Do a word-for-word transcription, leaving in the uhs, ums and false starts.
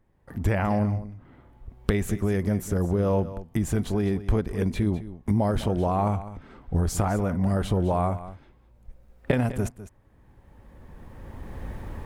down, basically against their will, essentially put into martial law or silent martial law. And at the